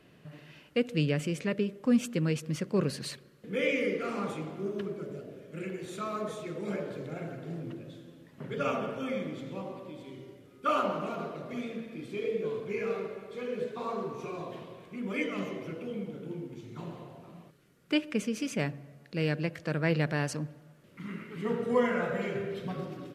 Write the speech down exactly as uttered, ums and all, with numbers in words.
et viia siis läbi kunstimõistmise kursus. Meie ei taha siin kuuldada renessansi ja rohelise värvi tundes. Me tahame põhilisi faktisi, tahame vaadata pilti seina peal, sellest aru saada, ilma igasuguse tunde tundmise jamata. Tehke siis ise, leiab lektor väljapääsu. See on koera pilt, ma